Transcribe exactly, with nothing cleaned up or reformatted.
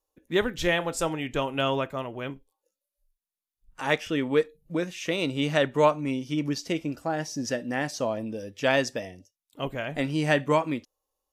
You ever jam with someone you don't know, like on a whim? Actually, with with Shane, he had brought me. He was taking classes at Nassau in the jazz band. Okay. And he had brought me